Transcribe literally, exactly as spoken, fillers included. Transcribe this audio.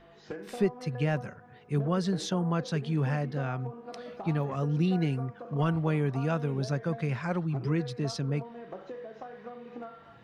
fit together. It wasn't so much like you had, um, you know, a leaning one way or the other. It was like, okay, how do we bridge this and make